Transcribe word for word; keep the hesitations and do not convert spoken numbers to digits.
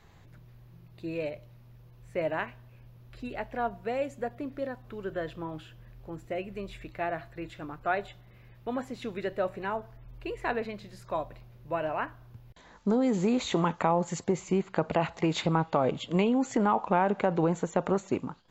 que é, será que através da temperatura das mãos consegue identificar a artrite reumatoide? Vamos assistir o vídeo até o final? Quem sabe a gente descobre. Bora lá? Não existe uma causa específica para a artrite reumatoide, nenhum sinal claro que a doença se aproxima.